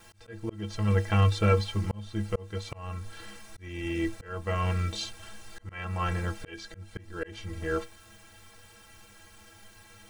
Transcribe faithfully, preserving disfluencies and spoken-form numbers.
take a look at some of the concepts, but mostly focus on the bare bones command line interface configuration here.